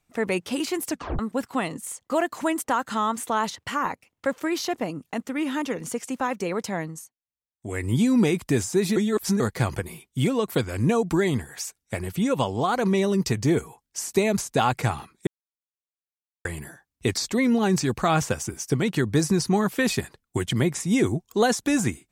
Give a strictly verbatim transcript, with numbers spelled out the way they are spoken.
for vacations to come with Quince. Go to quince.com slash pack for free shipping and three sixty-five day returns. When you make decisions for your company, you look for the no-brainers. And if you have a lot of mailing to do, Stamps dot com is a no-brainer. It streamlines your processes to make your business more efficient, which makes you less busy.